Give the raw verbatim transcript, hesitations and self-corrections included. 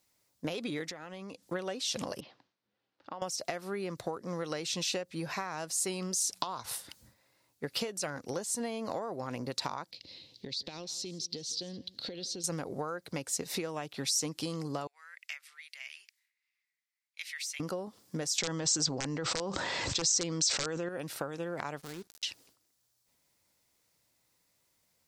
Maybe you're drowning relationally. Almost every important relationship you have seems off. Your kids aren't listening or wanting to talk. Your spouse seems distant. Criticism at work makes it feel like you're sinking lower every day. If you're single, Mister and Missus Wonderful just seems further and further out of reach.